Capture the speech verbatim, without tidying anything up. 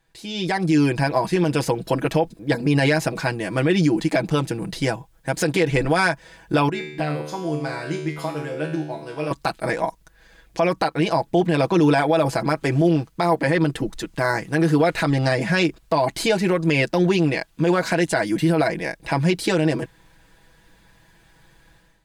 ที่ยั่งยืนทางออกที่มันจะส่งผลกระทบอย่างมีนัยสำคัญเนี่ยมันไม่ได้อยู่ที่การเพิ่มจำนวนเที่ยวครับสังเกตเห็นว่าเรารีบดาวน์โหลดข้อมูลมารีบวิเคราะห์เร็วๆแล้วดูออกเลยว่าเราตัดอะไรออกพอเราตัดอันนี้ออกปุ๊บเนี่ยเราก็รู้แล้วว่าเราสามารถไปมุ่งเป้าไปให้มันถูกจุดได้นั่นก็คือว่าทำยังไงให้ต่อเที่ยวที่รถเมล์ต้องวิ่งเนี่ยไม่ว่าค่าใช้จ่ายอยู่ที่เท่าไหร่เนี่ยทำให้เที่ยวนั้นเนี่ยมัน